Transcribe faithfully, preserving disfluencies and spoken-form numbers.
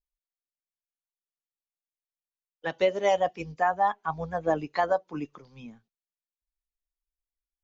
La pedra era pintada amb una delicada policromia.